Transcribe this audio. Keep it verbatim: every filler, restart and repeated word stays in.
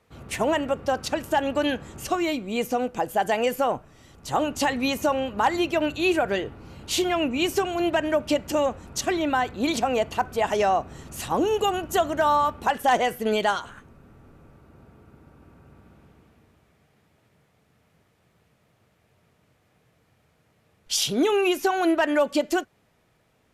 경안북도 철산군 서해 위성 발사장에서 정찰 위성 만리경 일 호를 신형 위성 운반 로켓 천리마 일 형에 탑재하여 성공적으로 발사했습니다. 신형 위성 운반 로켓